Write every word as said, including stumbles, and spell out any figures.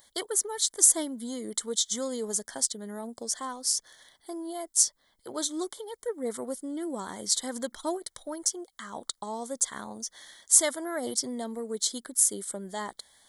It was much the same view to which Julia was accustomed in her uncle's house, and yet it was looking at the river with new eyes to have the poet pointing out all the towns, seven or eight in number, which he could see from that